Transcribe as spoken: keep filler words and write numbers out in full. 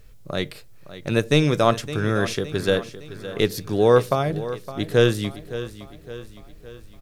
Like, and the thing with entrepreneurship is that it's glorified because you